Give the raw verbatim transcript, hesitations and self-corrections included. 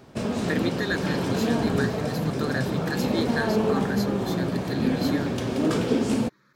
Permite la transmisión de imágenes fotográficas fijas con resolución de televisión.